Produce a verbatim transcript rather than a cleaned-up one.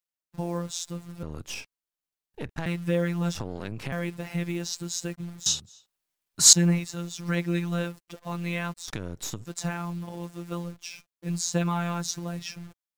poorest of the village. It paid very little and carried the heaviest of stigmas. Sin-eaters regularly lived on the outskirts of the town or the village, in semi-isolation.